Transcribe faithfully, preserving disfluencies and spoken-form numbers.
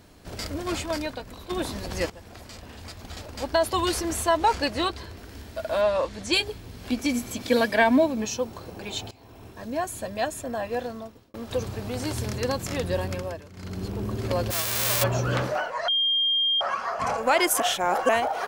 Ну, в общем, они вот так, сто восемьдесят где-то. Вот на сто восемьдесят собак идет э, в день пятидесятикилограммовый мешок гречки. А мясо, мясо, наверное, ну, ну тоже приблизительно двенадцать ведер они варят. Сколько килограмм? Большой. Варится шахта.